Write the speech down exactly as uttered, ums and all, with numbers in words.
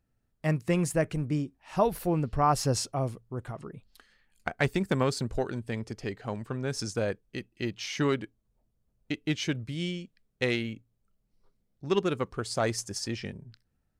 and things that can be helpful in the process of recovery? I think the most important thing to take home from this is that it, it should it, it should be a little bit of a precise decision